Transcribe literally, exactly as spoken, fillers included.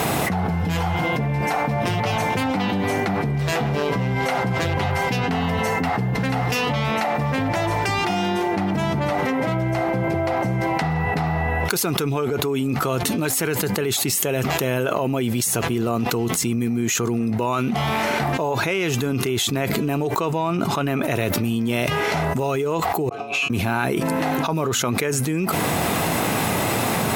Köszöntöm hallgatóinkat nagy szeretettel és tisztelettel a mai Visszapillantó című műsorunkban. A helyes döntésnek nem oka van, hanem eredménye. Vallja Kornis Mihály. Hamarosan kezdünk.